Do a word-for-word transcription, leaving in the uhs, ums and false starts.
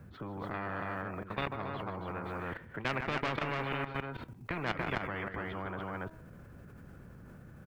So, uh, the clubhouse room with us. Bring down the clubhouse room with us. Come down, come down, pray, pray, join us, join us.